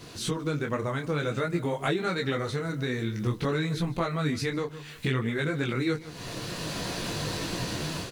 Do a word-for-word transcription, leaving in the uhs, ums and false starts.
sur del departamento del Atlántico. Hay unas declaraciones del doctor Edinson Palma diciendo que los niveles del río